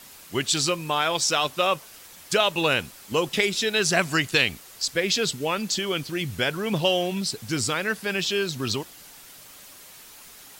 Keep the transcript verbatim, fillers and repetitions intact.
which is a mile south of Dublin. Location is everything. Spacious one, two, and three bedroom homes, designer finishes, resort.